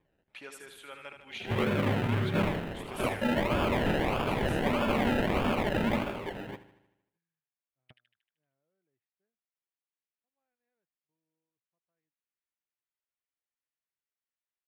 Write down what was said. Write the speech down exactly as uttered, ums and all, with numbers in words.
Piyasaya sürenler bu işi